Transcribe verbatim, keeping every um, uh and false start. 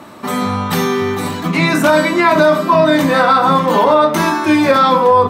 Из огня до полымя, вот и ты, а вот